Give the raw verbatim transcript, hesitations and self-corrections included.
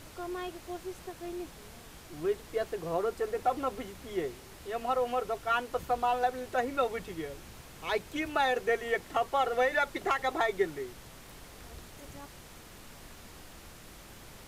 कमाई की कोशिश तो कइले बैठ पिया तो घरो चलते तब न बुझतिए एमहर उमर दुकान पर सामान लाबे तही में उठ गेल आई की मार देली एक थप्पड़ वही रे पिता के भाग गेल